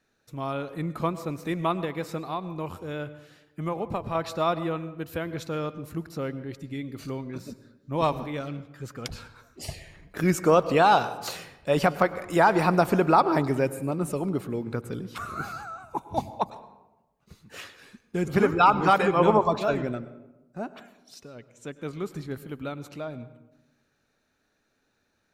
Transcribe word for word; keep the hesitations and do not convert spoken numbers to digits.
Mal in Konstanz, den Mann, der gestern Abend noch äh, im Europapark-Stadion mit ferngesteuerten Flugzeugen durch die Gegend geflogen ist. Noah Brian, grüß Gott. Grüß Gott, ja. Ich hab, ja, wir haben da Philipp Lahm reingesetzt und dann ist er rumgeflogen tatsächlich. Philipp Lahm gerade im Europapark-Stadion genannt. Stark. Ich sag das lustig, weil Philipp Lahm ist klein.